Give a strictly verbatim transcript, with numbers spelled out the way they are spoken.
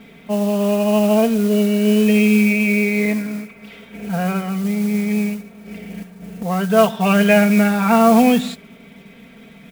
الضالين آمين. ودخل معه